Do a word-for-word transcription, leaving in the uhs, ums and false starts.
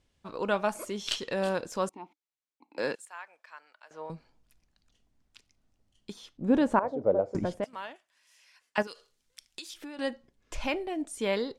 oder was ich äh, so aus der äh, sagen kann. Also ich würde sagen, das überlasse ich mal. Also ich würde tendenziell